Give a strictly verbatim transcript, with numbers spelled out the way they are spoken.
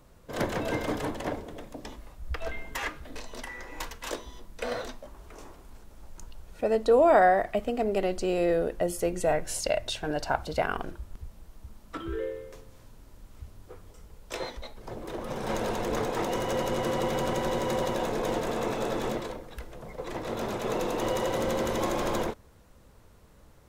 For the door, I think I'm gonna do a zigzag stitch from the top to down.